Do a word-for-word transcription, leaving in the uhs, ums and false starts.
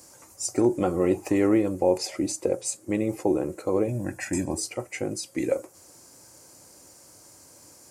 Skilled memory theory involves three steps: meaningful encoding, retrieval structure, and speedup.